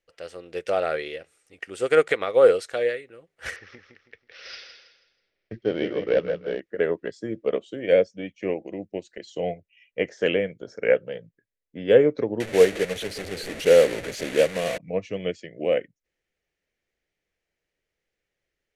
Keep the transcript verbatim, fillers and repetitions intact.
Estas son de toda la vida. Incluso creo que Mago de Oz cabe ahí, ¿no? Y te digo, realmente creo que sí, pero sí has dicho grupos que son excelentes realmente. Y hay otro grupo ahí que no sé si has escuchado, que se llama Motionless in White.